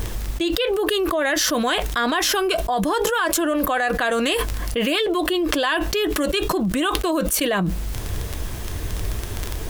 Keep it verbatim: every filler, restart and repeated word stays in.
Ticket booking করার সময় আমার সঙ্গে অভদ্র আচরণ করার কারণে রেল বুকিং ক্লার্কটির প্রতি খুব বিরক্ত হচ্ছিলাম।